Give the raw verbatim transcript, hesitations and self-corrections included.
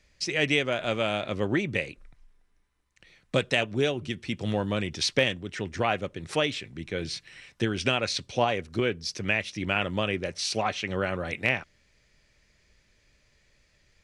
It's the idea of a, of a, of a rebate, but that will give people more money to spend, which will drive up inflation because there is not a supply of goods to match the amount of money that's sloshing around right now.